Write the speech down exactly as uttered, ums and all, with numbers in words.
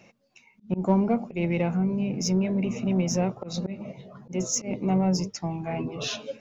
ni ngombwa kurebera hamwe zimwe muri filime zakozwe ndetse n'abazitunganyije